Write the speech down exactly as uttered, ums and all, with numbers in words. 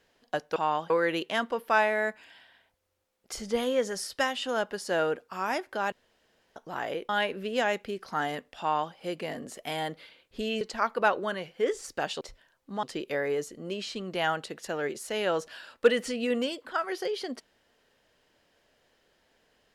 a tall authority amplifier. Today is a special episode. I've got light my V I P client, Paul Higgins, and he talk about one of his special multi areas, niching down to accelerate sales, but it's a unique conversation.